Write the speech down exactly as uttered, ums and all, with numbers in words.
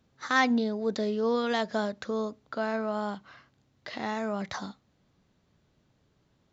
Honey would you like to get a carrot?